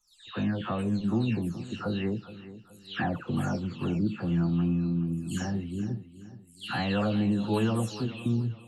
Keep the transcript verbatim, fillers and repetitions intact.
Tenho talvez dúvidas do que fazer. Na época eu morava em Floripa, minha mãe em Brasília. Aí ela me ligou e ela falou assim,